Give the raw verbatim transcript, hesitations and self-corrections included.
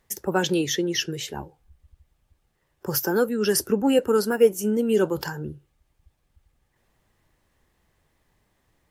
jest poważniejszy niż myślał. Postanowił, że spróbuje porozmawiać z innymi robotami.